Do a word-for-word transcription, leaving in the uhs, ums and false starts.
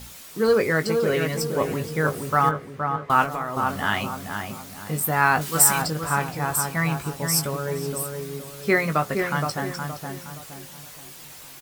really what you're articulating is what we hear from, from a lot of our alumni, is that listening to the podcast, hearing people's stories, hearing about the content,